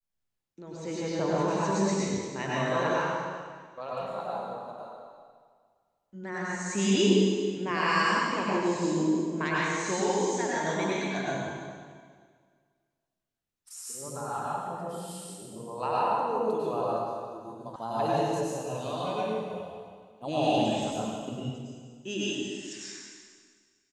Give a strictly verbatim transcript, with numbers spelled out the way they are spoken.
Não seja tão fácil assim, mas bora lá. Agora tá fácil, agora tá fácil. Nasci na África do Sul, mas sou cidadã americana. Eu na África do Sul, lá pro outro lado do mar, mas esse cidadão americano. É um homem, então. Isso.